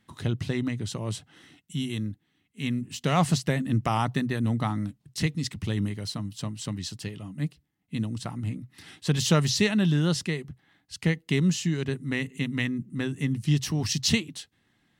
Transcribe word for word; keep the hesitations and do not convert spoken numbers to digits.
kunne kalde playmakers også, i en, en større forstand end bare den der nogle gange tekniske playmaker, som, som, som vi så taler om, ikke? I nogle sammenhæng. Så det servicerende lederskab skal gennemsyre det med, med, med en virtuositet,